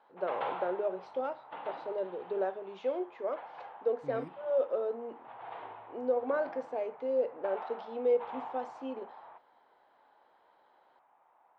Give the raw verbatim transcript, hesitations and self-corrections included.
dans, dans leur histoire personnelle de, de la religion, tu vois. Donc c'est un Mhm. peu euh, n- normal que ça a été, entre guillemets, plus facile